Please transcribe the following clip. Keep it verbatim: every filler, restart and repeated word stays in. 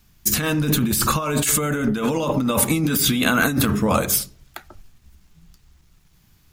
tended to discourage further development of industry and enterprise.